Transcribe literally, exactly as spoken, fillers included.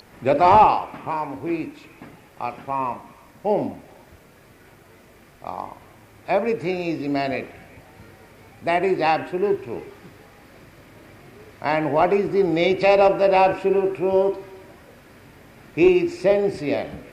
Yata, from which or from whom uh, everything is emanated. That is absolute truth. And what is the nature of that absolute truth? He is sentient,